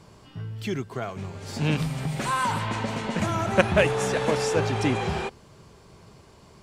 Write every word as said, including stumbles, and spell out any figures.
Cue the crowd noise. Mm. That was such a tease.